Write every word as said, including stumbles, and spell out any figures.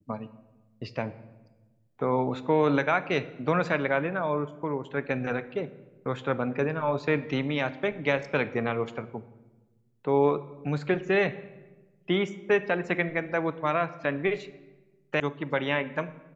हमारी इस टाइम। तो उसको लगा के दोनों साइड लगा देना और उसको रोस्टर के अंदर रख के रोस्टर बंद कर देना और उसे धीमी आंच पे गैस पे रख देना रोस्टर को। तो मुश्किल से तीस से चालीस सेकंड के अंदर वो तुम्हारा सैंडविच जो कि बढ़िया एकदम